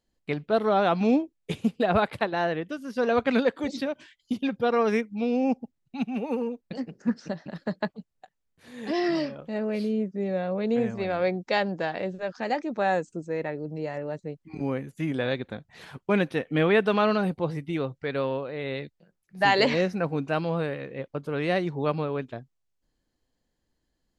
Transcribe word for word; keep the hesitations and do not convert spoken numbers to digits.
que el perro haga mu y la vaca ladre. Entonces yo la vaca no la escucho y el perro va a decir mu, mu. Bueno, Es buenísima, es buenísima, me bueno. encanta. Es- ojalá que pueda suceder algún día algo así. Muy- sí, la verdad que está. Bueno, che, me voy a tomar unos dispositivos, pero eh, si Dale, querés nos juntamos eh, eh, otro día y jugamos de vuelta.